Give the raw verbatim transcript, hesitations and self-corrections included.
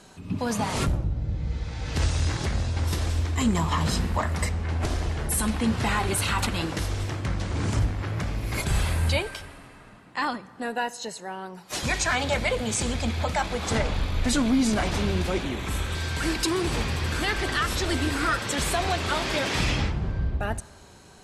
What was that? I know how you work. Something bad is happening. Jake? Allie. No, that's just wrong. You're trying to get rid of me so you can hook up with Drew. There's a reason I didn't invite you. What are you doing? Claire could actually be hurt. There's someone out there. Bad.